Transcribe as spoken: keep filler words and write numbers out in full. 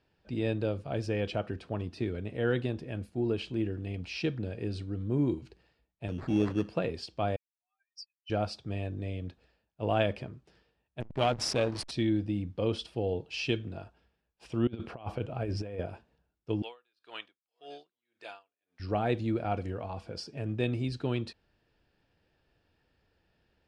The end of Isaiah chapter twenty-two. An arrogant and foolish leader named Shibna is removed, and he is replaced by a just man named Eliakim. And God says to the boastful Shibna through the prophet Isaiah, the Lord is going to pull you down and drive you out of your office, and then he's going to